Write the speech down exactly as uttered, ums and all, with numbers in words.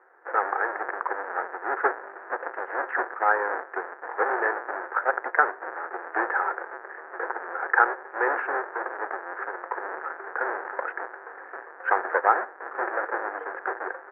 Am Eintritt in kommunale Berufe hatte die YouTube-Reihe den prominenten Praktikanten Marvin Wildhage, der kommunal Menschen und ihre Berufe im kommunalen Unternehmen vorstellt. Schauen Sie vorbei und lassen Sie sich inspirieren.